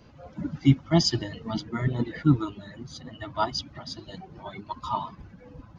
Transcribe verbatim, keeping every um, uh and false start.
The president was Bernard Heuvelmans and the vice president Roy McCall.